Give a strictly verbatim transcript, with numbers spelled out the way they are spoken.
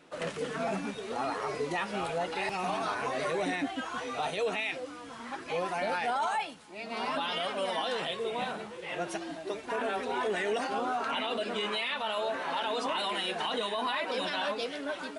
Dám lên trên không? Hiểu ha. Bà hiểu ha. Đưa tay đây. Rồi. Bà được đưa bỏ thiện luôn á. Tôi tôi liệu lắm. Bà nói bên kia nhá bà đâu, bà đâu có sợ con này bỏ vô bỏ phái của mình đâu.